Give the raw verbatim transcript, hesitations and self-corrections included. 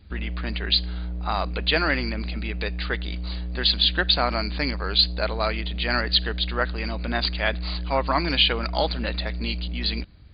three D printers, uh, but generating them can be a bit tricky. There's some scripts out on Thingiverse that allow you to generate scripts directly in OpenSCAD. However, I'm going to show an alternate technique using